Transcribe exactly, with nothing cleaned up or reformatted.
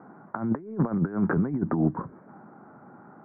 Андрей Ванденко на ютуб.